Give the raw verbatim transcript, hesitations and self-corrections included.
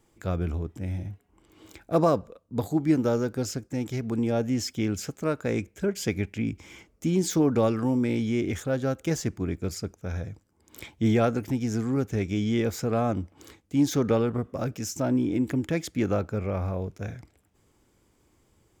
قابل ہوتے ہیں۔ اب آپ بخوبی اندازہ کر سکتے ہیں کہ بنیادی اسکیل سترہ کا ایک تھرڈ سیکرٹری تین سو ڈالروں میں یہ اخراجات کیسے پورے کر سکتا ہے؟ یہ یاد رکھنے کی ضرورت ہے کہ یہ افسران تین سو ڈالر پر پاکستانی انکم ٹیکس بھی ادا کر رہا ہوتا ہے۔